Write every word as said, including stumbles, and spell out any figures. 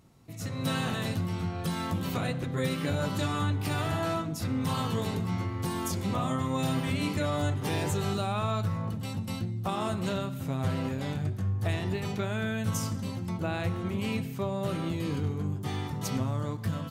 Tonight, fight the break of dawn, come tomorrow. Tomorrow I'll be gone. There's a log on the fire, and it burns like me for you. Tomorrow comes.